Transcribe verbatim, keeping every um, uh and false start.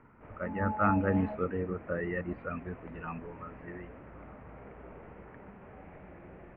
akajya atanga imisoro ya Rotary yari isanzwe kugira ngo bazibe